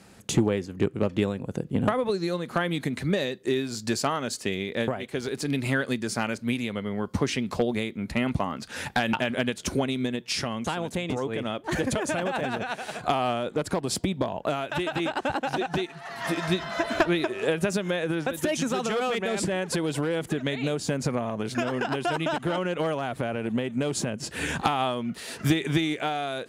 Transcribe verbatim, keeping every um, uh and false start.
two ways of, do, of dealing with it. You know, probably the only crime you can commit is dishonesty, and right. because it's an inherently dishonest medium. I mean, we're pushing Colgate and tampons, and and, and it's twenty minute chunks, simultaneously and it's broken up. simultaneously. Uh, that's called a speedball. Uh, the, the, the, the, the, the, it doesn't matter. Let's the, take the, this the on the joke road, made man. no sense. It was riffed. It made no sense at all. There's no there's no need to groan it or laugh at it. It made no sense. Um, the the uh,